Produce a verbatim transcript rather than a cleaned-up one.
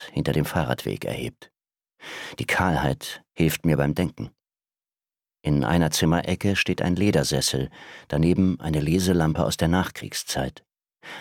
hinter dem Fahrradweg erhebt. Die Kahlheit hilft mir beim Denken. In einer Zimmerecke steht ein Ledersessel, daneben eine Leselampe aus der Nachkriegszeit.